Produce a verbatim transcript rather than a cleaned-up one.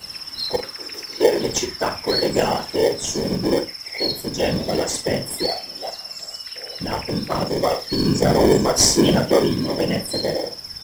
Le città collegate sud confluggendo la Spezia, Napoli, Padova, Pisa, Roma, Siena, Torino, Venezia, Verona.